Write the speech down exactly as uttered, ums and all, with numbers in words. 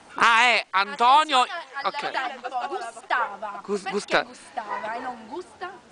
Ah, è Antonio. Ok. Gustava. Gustava. Gustava e non gusta?